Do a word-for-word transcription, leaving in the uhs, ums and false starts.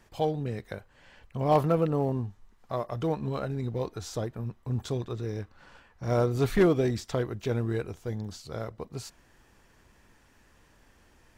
poll maker. Now I've never known, I don't know anything about this site un, until today. Uh, there's a few of these type of generator things, uh, but this